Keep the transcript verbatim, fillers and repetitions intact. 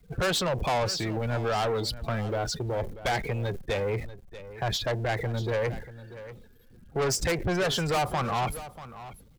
personal policy whenever I was playing basketball back in the day, hashtag back in the day, was take possessions off on off